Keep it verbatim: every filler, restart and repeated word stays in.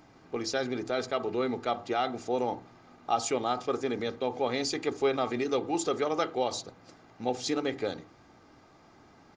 Policiais militares, Cabo Doimo, Cabo Tiago, foram acionados para atendimento da ocorrência, que foi na Avenida Augusta Viola da Costa, uma oficina mecânica.